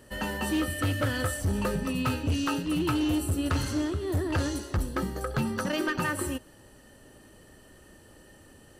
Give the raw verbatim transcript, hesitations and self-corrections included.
Sisi Basiri Sirjaya. Terima kasih.